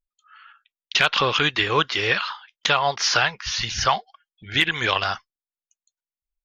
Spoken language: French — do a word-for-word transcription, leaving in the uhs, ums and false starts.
quatre rue des Audières, quarante-cinq, six cents, Villemurlin